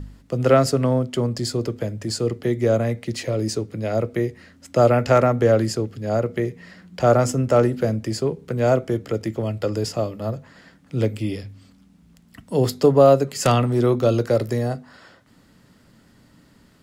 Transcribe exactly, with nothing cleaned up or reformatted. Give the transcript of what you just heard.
पंद्रह सौ नौ चौंती सौ तो पैंती सौ रुपये, ग्यारह इक्की छियाली सौ पचास रुपये, सतारह अठारह बयाली सौ पचास रुपये, अठारह संताली पैंती सौ पचास रुपये प्रति क्वांटल के हिसाब नाल लगी है। उस तो बाद किसान वीरों गल करते हैं